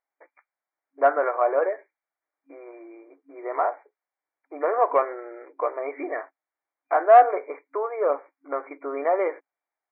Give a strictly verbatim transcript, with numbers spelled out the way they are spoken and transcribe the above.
dando los valores y, y demás. Y lo mismo con, con medicina. Al darle estudios longitudinales